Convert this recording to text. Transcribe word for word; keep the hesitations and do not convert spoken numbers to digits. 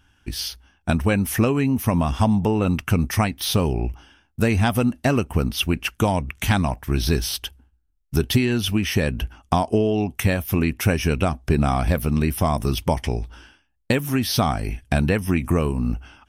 and when flowing from a humble and contrite soul, they have an eloquence which God cannot resist. The tears we shed are all carefully treasured up in our Heavenly Father's bottle. Every sigh and every groan